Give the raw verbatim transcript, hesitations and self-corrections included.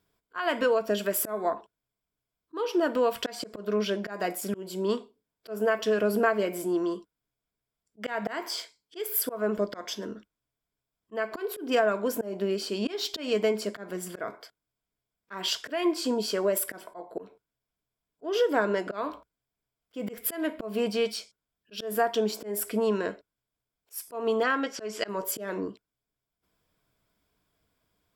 ale było też wesoło. Można było w czasie podróży gadać z ludźmi, to znaczy rozmawiać z nimi. Gadać jest słowem potocznym. Na końcu dialogu znajduje się jeszcze jeden ciekawy zwrot. Aż kręci mi się łezka w oku. Używamy go, kiedy chcemy powiedzieć, że za czymś tęsknimy. Wspominamy coś z emocjami.